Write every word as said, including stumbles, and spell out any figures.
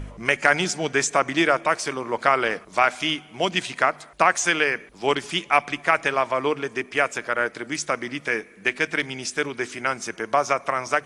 mecanismul de stabilire a taxelor locale va fi modificat, taxele vor fi aplicate la valorile de piață care ar trebui stabilite de către Ministerul de Finanțe pe baza tranzacției